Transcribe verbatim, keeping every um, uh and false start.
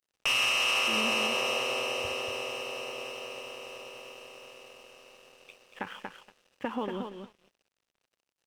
صح صح صح والله.